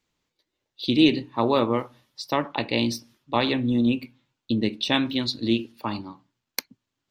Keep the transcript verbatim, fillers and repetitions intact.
He did, however, start against Bayern Munich in the Champions League final.